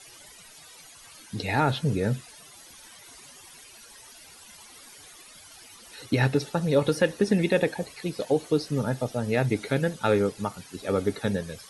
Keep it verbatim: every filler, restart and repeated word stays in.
Ja, schon, gell? Ja, das frage ich mich auch. Das ist halt ein bisschen wieder der Kalte Krieg, so aufrüsten und einfach sagen, ja, wir können, aber wir machen es nicht, aber wir können es.